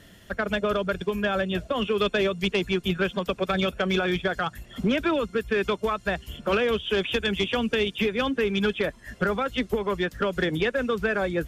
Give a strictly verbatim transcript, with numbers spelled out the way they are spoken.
karnego Robert Gumny, ale nie zdążył do tej odbitej piłki. Zresztą to podanie od Kamila Jóźwiaka nie było zbyt dokładne. Kolejusz w siedemdziesiątej dziewiątej minucie prowadzi w Głogowie z Chrobrym jeden do zera. Jest